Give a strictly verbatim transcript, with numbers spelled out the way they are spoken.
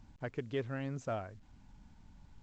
I could get her inside.